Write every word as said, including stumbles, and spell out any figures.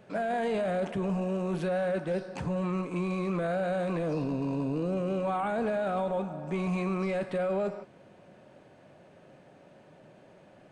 آياته زادتهم إيمانا وعلى ربهم يتوكلون